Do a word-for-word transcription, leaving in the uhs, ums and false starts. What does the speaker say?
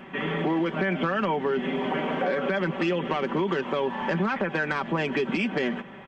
with ten turnovers, seven steals by the Cougars. So it's not that they're not playing good defense.